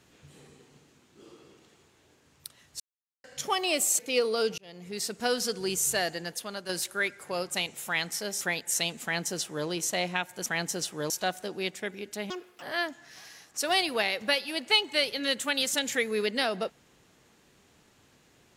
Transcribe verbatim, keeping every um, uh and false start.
twentieth theologian who supposedly said, and it's one of those great quotes, Saint Francis, Saint Francis really say half the Francis real stuff that we attribute to him? Eh. So anyway, but you would think that in the twentieth century we would know, but